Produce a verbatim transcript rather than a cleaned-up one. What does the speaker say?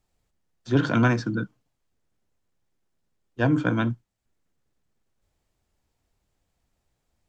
زيورخ المانيا صدق. يا عم في المانيا.